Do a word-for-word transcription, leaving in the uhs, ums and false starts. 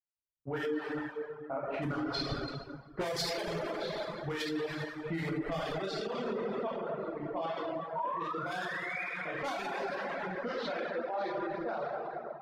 with uh, humanity. God's covenant with humankind. There's a wonderful covenant that we find in the man. In fact, you could say the Bible itself